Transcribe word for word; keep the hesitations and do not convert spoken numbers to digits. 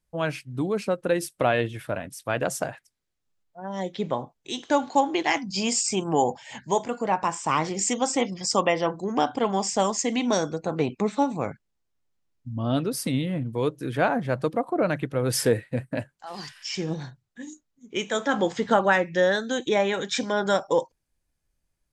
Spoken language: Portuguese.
Umas duas a três praias diferentes. Vai dar certo. Ai, que bom. Então, combinadíssimo. Vou procurar passagem. Se você souber de alguma promoção, você me manda também, por favor. Mando sim. Vou, já, já tô procurando aqui para você. Ótimo. Então tá bom, fico aguardando e aí eu te mando